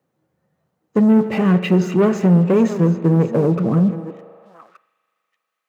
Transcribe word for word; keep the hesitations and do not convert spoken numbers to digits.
The new patch is less invasive than the old one.